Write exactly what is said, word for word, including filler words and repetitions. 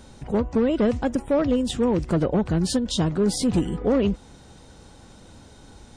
Incorporated at the Four Lanes Road, Caloocan, Santiago City, or in